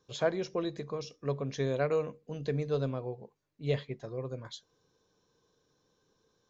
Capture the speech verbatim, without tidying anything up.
Los adversarios políticos lo consideraron un temido demagogo y agitador de masas.